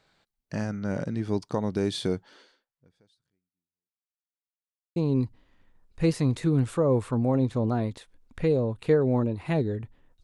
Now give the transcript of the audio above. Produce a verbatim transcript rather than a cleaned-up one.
En uh, in ieder geval het Canadese vestiging. Pacing to and fro from morning till night, pale, careworn, and haggard,